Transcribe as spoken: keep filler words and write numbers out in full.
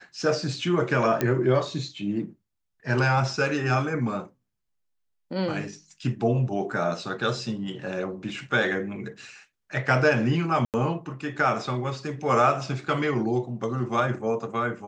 Você assistiu aquela? Eu, eu assisti. Ela é uma série alemã, Hum. mas que bombou, cara. Só que assim, é, o bicho pega. não- É caderninho na mão, porque, cara, são algumas temporadas, você fica meio louco, o bagulho vai e volta, vai e volta.